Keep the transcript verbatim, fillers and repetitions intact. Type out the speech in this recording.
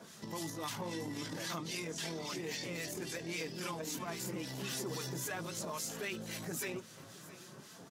Rosa home, I'm airborne, air to the air throne. That's right, stay key to what this avatar state, cause ain't